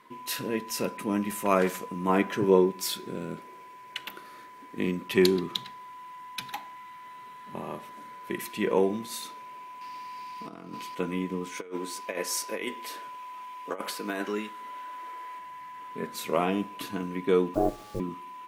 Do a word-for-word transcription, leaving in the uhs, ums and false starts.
It's at twenty-five microvolts uh, into uh, fifty ohms, and the needle shows S eight approximately. It's right, and we go to